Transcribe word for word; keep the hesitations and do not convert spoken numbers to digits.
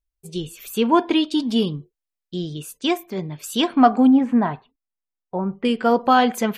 здесь всего третий день, и, естественно, всех могу не знать». Он тыкал пальцем в